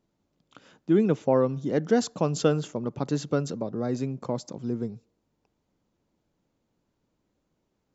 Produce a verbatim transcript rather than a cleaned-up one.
During the forum he addressed concerns from the participants about the rising cost of living